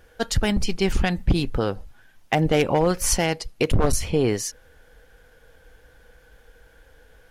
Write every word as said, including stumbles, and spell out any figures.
twenty different people, and they all said it was his.